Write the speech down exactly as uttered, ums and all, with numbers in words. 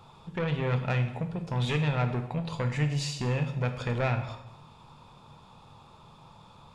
Le supérieur a une compétence générale de contrôle judiciaire d'après l'art.